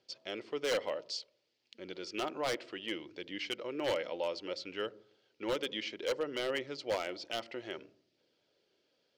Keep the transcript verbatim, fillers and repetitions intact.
and for their hearts. And it is not right for you that you should annoy Allah's messenger, nor that you should ever marry his wives after him.